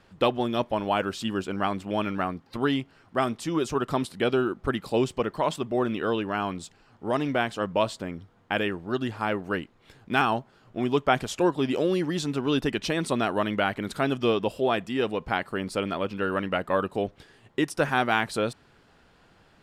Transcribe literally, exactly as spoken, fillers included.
doubling up on wide receivers in rounds one and round three. Round two, it sort of comes together pretty close, but across the board in the early rounds, running backs are busting at a really high rate. Now, when we look back historically, the only reason to really take a chance on that running back, and it's kind of the, the whole idea of what Pat Crane said in that legendary running back article, it's to have access